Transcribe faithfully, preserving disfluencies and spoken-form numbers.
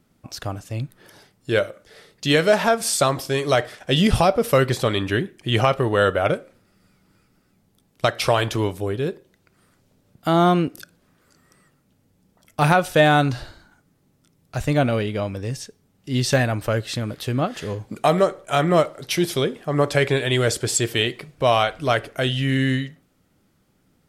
kind of thing. Yeah. Do you ever have something like, are you hyper focused on injury? Are you hyper aware about it? Like trying to avoid it? Um, I have found, I think I know where you're going with this. Are you saying I'm focusing on it too much, or? I'm not, I'm not, truthfully, I'm not taking it anywhere specific, but like, are you,